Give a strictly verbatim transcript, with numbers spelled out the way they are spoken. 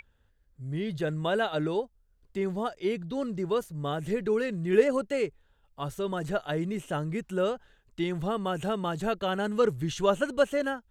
मी जन्माला आलो तेव्हा एक दोन दिवस माझे डोळे निळे होते असं माझ्या आईनी सांगितलं तेव्हा माझा माझ्या कानांवर विश्वासच बसेना.